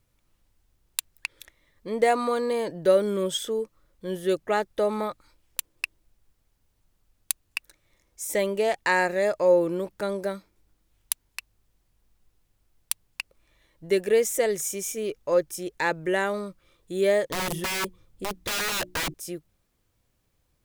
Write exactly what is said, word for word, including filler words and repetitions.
Ndamone daun nusu nzweklatoma senge are owunu kangan degré celsius oti ablanwu yé nzwe yitolo oti